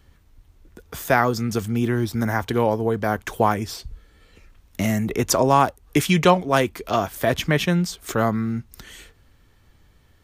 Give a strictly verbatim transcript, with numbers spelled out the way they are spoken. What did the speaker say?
thousands of meters and then have to go all the way back twice. And it's a lot. If you don't like uh, fetch missions from